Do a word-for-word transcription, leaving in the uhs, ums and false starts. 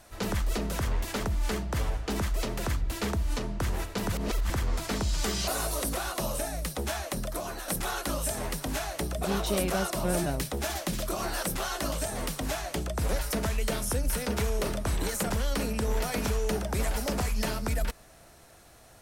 D J Best Promo. Con las manos, este baile ya se encendió y esa mami lo bailó. Mira cómo baila, mira.